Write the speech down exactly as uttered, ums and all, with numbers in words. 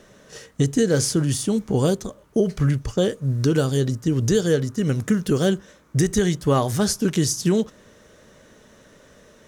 était la solution pour être au plus près de la réalité ou des réalités même culturelles des territoires. Vaste question.